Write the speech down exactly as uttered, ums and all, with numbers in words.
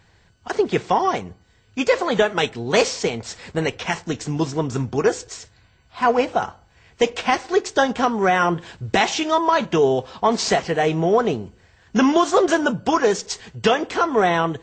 I think you're fine. You definitely don't make less sense than the Catholics, Muslims and Buddhists. However, the Catholics don't come round bashing on my door on Saturday morning. The Muslims and the Buddhists don't come round